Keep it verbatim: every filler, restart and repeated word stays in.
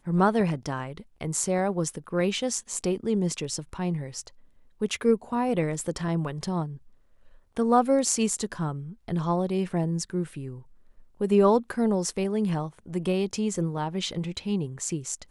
Her mother had died, and Sarah was the gracious, stately mistress of Pinehurst, which grew quieter as the time went on. The lovers ceased to come, and holiday friends grew few. With the old colonel's failing health, the gaieties and lavish entertaining ceased.